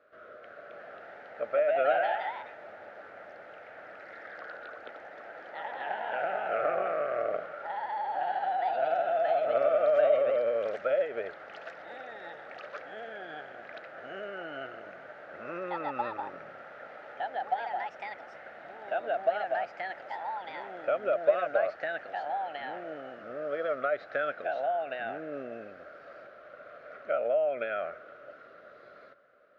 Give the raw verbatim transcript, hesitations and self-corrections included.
Compared to that. Oh, baby. Come to Papa. Nice tentacles. Come to Papa. Nice tentacles. Come to Papa. Nice tentacles. Mm, look at them nice tentacles. Got long now. Mm. Got long now.